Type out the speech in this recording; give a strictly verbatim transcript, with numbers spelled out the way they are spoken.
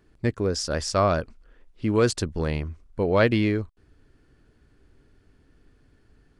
Nicholas, I saw it. He was to blame. But why do you...